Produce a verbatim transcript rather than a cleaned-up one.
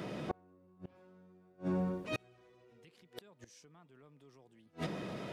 Décrypteur du chemin de l'homme d'aujourd'hui.